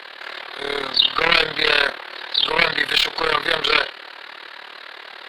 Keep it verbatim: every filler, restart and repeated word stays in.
gołębie, gołębie wyszukują. Wiem, że